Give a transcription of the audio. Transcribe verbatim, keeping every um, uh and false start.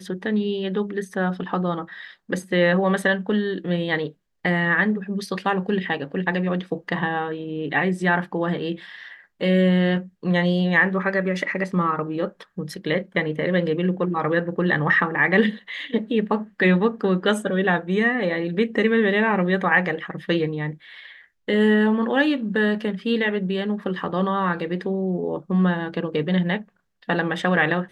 والتاني يا دوب لسه في الحضانة. بس هو مثلا كل يعني آه عنده حب استطلاع لكل حاجة، كل حاجة بيقعد يفكها، ي- عايز يعرف جواها ايه. آه يعني عنده حاجة بيعشق حاجة اسمها عربيات موتوسيكلات، يعني تقريبا جايبين له كل العربيات بكل أنواعها والعجل. يفك يفك ويكسر ويلعب بيها، يعني البيت تقريبا مليان عربيات وعجل حرفيا يعني. آه من قريب كان في لعبة بيانو في الحضانة عجبته، هما كانوا جايبينها هناك، فلما شاور عليها